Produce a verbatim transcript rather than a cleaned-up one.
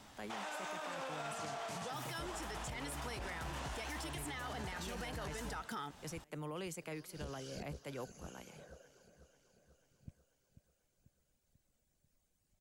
Welcome to the Tennis Playground. Get your tickets now at national bank open dot com. Ja sitten mulla oli sekä yksilölajeja että joukkuelajeja.